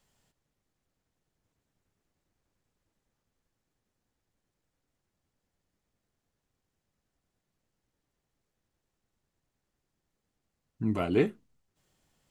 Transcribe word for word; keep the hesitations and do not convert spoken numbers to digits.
Vale.